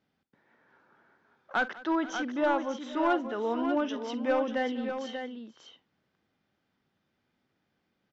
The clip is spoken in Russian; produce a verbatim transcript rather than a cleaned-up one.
А кто а тебя кто вот тебя создал, он может тебя удалить. удалить.